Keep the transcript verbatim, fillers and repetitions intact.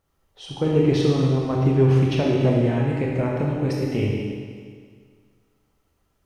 su quelle che sono le normative ufficiali italiane che trattano questi temi.